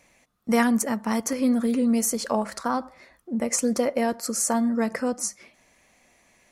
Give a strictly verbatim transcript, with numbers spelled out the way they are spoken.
Während er weiterhin regelmäßig auftrat, wechselte er zu Sun Records.